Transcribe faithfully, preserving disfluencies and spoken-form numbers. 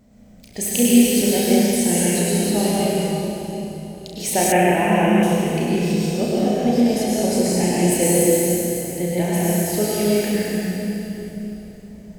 Das Kind ist zur rechten Zeit zu zeugen. Ich sage den Wahrheit, die ich, Gott hat mich als Apostel eingesetzt, denn das soll ich wirken.